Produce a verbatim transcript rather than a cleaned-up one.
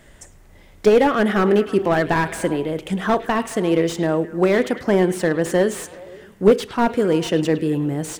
Data on how many people are vaccinated can help vaccinators know where to plan services, which populations are being missed,